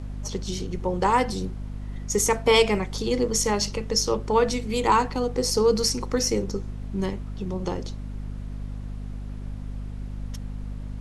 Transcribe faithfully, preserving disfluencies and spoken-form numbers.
de, de bondade, você se apega naquilo e você acha que a pessoa pode virar aquela pessoa dos cinco por cento, né, de bondade.